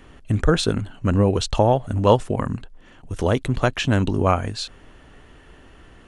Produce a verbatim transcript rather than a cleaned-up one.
In person, Monroe was tall and well-formed, with light complexion and blue eyes.